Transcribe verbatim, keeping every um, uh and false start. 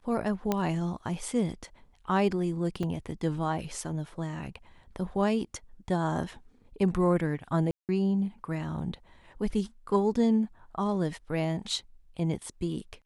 For a while I sit, idly looking at the device on the flag, the white dove embroidered on the green ground, with a golden olive branch in its beak.